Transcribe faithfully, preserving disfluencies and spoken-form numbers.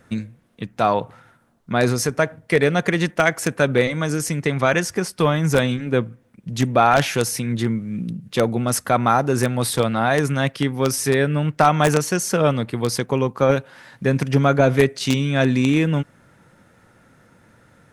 e tal. Mas você tá querendo acreditar que você tá bem, mas assim, tem várias questões ainda de baixo, assim, de, de algumas camadas emocionais, né, que você não tá mais acessando, que você colocou dentro de uma gavetinha ali, não